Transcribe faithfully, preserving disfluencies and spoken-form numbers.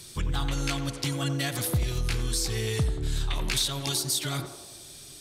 When I'm alone with you, I never feel lucid. I wish I wasn't struck